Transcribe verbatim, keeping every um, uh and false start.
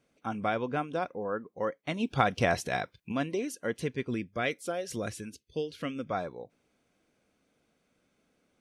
on Bible Gum dot org or any podcast app. Mondays are typically bite-sized lessons pulled from the Bible.